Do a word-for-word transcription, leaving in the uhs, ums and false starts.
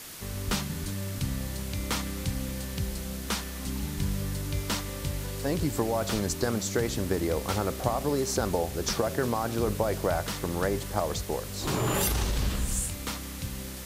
Thank you for watching this demonstration video on how to properly assemble the Trekker modular bike rack from Rage Powersports.